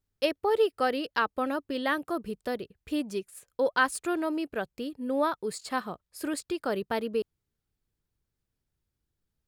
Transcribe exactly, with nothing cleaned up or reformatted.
ଏପରି କରି ଆପଣ ପିଲାଙ୍କ ଭିତରେ ଫିଜିକ୍ସ ଓ ଆଷ୍ଟ୍ରୋନୋମି ପ୍ରତି ନୂଆ ଉତ୍ସାହ ସୃଷ୍ଟି କରିପାରିବେ ।